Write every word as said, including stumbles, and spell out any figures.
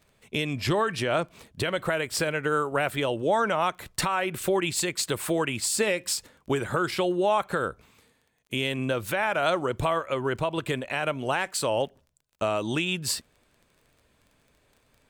In Georgia, Democratic Senator Raphael Warnock tied forty-six to forty-six with Herschel Walker. In Nevada, Rep- Republican Adam Laxalt uh, leads